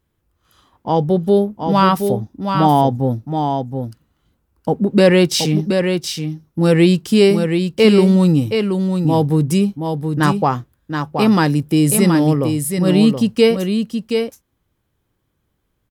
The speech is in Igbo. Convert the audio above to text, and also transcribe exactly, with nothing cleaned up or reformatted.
ọbụbụ nwaafọ ma ọ bụ okpukperechi okpukperechi nwere ike nwere ike ịlụ nwunye ịlụ nwunye ma ọ bụ di ma ọ bụ di nakwa nakwa ịmalite ezinụlọ nwere ikike nwere ikike